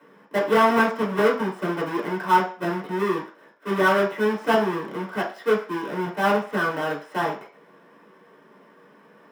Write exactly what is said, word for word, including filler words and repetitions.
But Yao must have wakened somebody and caused them to move, for Yowler turned suddenly and crept swiftly and without a sound out of sight.